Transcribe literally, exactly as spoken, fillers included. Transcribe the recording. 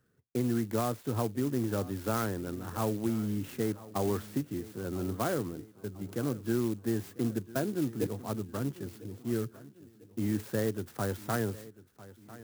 in regards to how buildings are designed and how we shape our cities and environment, that we cannot do this independently of other branches. And here you say that fire science